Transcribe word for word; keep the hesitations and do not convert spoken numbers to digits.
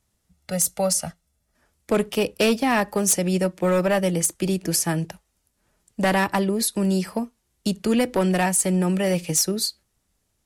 tu esposa, porque ella ha concebido por obra del Espíritu Santo. Dará a luz un hijo, y tú le pondrás el nombre de Jesús,